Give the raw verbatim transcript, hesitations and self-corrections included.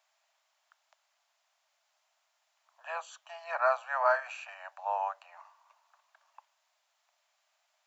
детские развивающие блоги